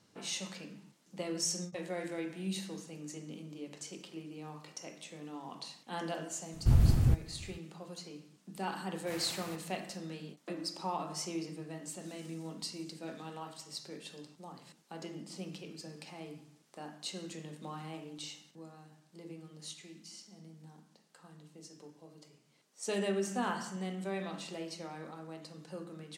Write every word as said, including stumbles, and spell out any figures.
It's shocking. There was some very, very beautiful things in India, particularly the architecture and art, and at the same time some very extreme poverty. That had a very strong effect on me. It was part of a series of events that made me want to devote my life to the spiritual life. I didn't think it was okay that children of my age were living on the streets and in that kind of visible poverty. So there was that, and then very much later I, I went on pilgrimage